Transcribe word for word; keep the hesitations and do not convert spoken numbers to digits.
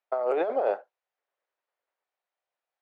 Ha, öyle mi?